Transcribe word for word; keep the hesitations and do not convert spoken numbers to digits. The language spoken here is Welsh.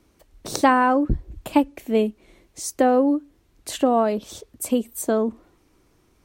llaw, cegddu, stow, troell, teitl.